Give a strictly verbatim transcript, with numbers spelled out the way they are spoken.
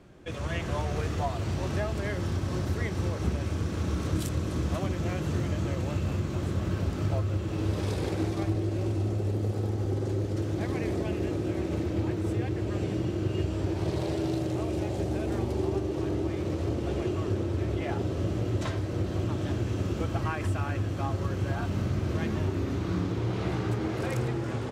The ring all the way to the bottom. Well, down there, we're three and four today. I went in that screwing in there one time. Everybody was running in there. I could see I could run in. I was actually better on the bottom of my way than my car. Yeah. Put the high side and got where it's at. Right now.